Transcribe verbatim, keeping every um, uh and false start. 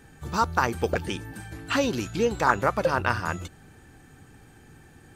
สุขภาพไตปกติให้หลีกเลี่ยงการรับประทานอาหาร